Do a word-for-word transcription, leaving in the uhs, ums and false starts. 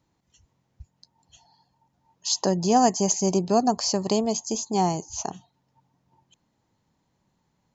что делать если ребенок все время стесняется